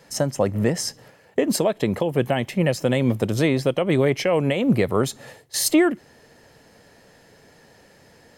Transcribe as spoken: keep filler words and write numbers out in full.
sense like this. In selecting COVID nineteen as the name of the disease, the W H O name givers steered